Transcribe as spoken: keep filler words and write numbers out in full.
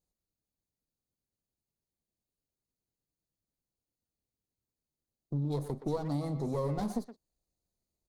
Y efectivamente, y además es